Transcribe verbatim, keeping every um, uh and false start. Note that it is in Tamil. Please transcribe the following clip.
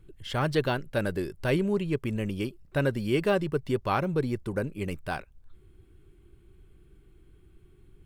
ஷாஜகான் தனது தைமூரிய பின்னணியை தனது ஏகாதிபத்திய பாரம்பரியத்துடன் இணைத்தார்.